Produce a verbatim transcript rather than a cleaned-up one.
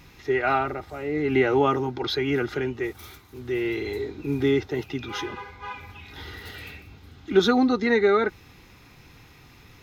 a Rafael y a Eduardo por seguir al frente de, de esta institución. Lo segundo tiene que ver